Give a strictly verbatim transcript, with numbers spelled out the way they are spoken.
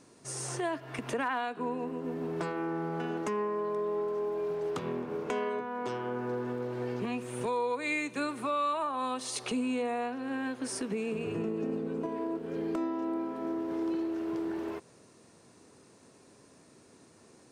Sa que trago. Foi de vós que a recebi.